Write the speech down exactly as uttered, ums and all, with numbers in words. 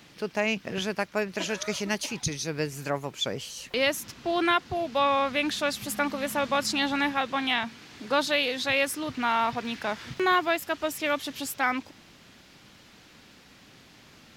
tutaj, że tak powiem, troszeczkę się naćwiczyć, żeby zdrowo przejść. Jest pół na pół, bo większość przystanków jest albo odśnieżonych, albo nie. Gorzej, że jest lód na chodnikach. Na Wojska Polskiego przy przystanku.